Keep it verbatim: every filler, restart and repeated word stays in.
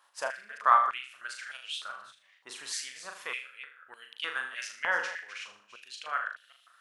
Accepting the property from Mister Heatherstone is receiving a favor, word given as a marriage portion with his daughter.